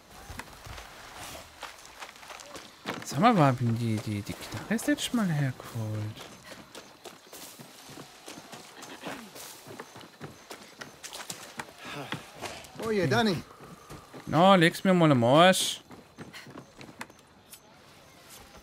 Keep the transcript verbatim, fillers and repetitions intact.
Sag mal, wo haben die, die, die Knarre ist jetzt schon mal hergeholt? Oje, Danny. Na, no, leg's mir mal am Arsch.